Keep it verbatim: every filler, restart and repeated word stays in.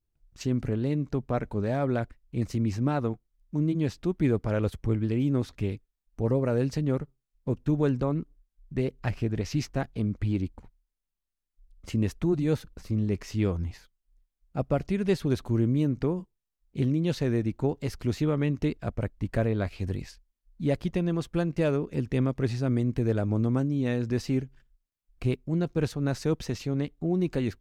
Siempre lento, parco de habla, ensimismado, un niño estúpido para los pueblerinos que, por obra del Señor, obtuvo el don de ajedrecista empírico. Sin estudios, sin lecciones. A partir de su descubrimiento, el niño se dedicó exclusivamente a practicar el ajedrez. Y aquí tenemos planteado el tema precisamente de la monomanía, es decir, que una persona se obsesione única y